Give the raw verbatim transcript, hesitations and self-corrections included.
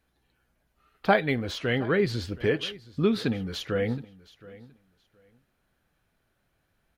Tightening the string raises the pitch, loosening the string